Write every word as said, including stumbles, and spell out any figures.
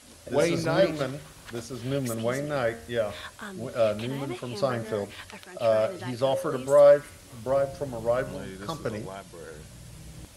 This Wayne is Knight. Newman. This is Newman, Wayne Knight, yeah. Um, uh, Newman from Seinfeld. Uh, he's offered a bribe, bribe from a rival hey, company.